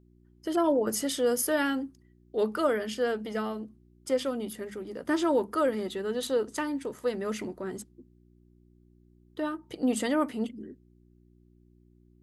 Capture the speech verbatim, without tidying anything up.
就像我其实虽然我个人是比较接受女权主义的，但是我个人也觉得就是家庭主妇也没有什么关系。对啊，平女权就是平权。